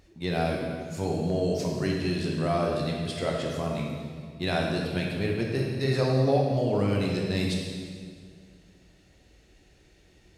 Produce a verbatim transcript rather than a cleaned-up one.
you know, for more for bridges and roads and infrastructure funding, you know, that's been committed. But there, there's a lot more, Ernie, that needs